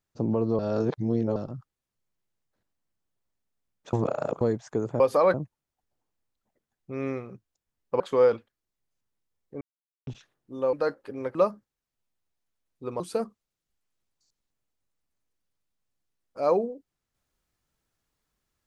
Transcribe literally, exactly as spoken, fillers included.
برضه تموين شوف فايبس كده فاهم. بسألك امم طب سؤال، لو عندك النقلة لموسى أو